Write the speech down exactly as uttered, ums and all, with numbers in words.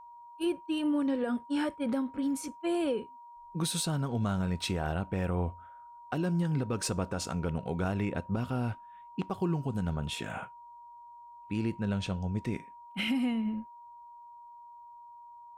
Eh di mo na lang ihatid ang prinsipe. Gusto sanang umangal ni Chiara pero alam niyang labag sa batas ang ganong ugali at baka ipakulong ko na naman siya. Pilit na lang siyang ngumiti.